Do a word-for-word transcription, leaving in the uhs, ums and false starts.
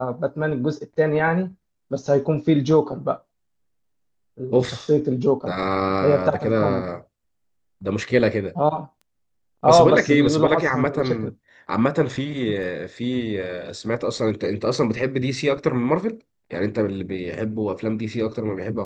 آه، باتمان الجزء الثاني يعني. بس هيكون فيه الجوكر بقى، اوف. شخصية ده الجوكر هي ده بتاعت كده، الكوميك. ده مشكله كده. اه بس اه بقول لك بس ايه بس بيقولوا بقول لك ايه حصل عامه. مشاكل. عامه في في سمعت اصلا، انت انت اصلا بتحب دي سي اكتر من مارفل؟ يعني انت من اللي بيحبوا افلام دي سي اكتر ما بيحبوا